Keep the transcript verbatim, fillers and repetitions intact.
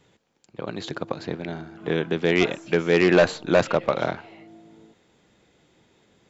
That one is the carpark seven ah. The the very the very last last carpark ah.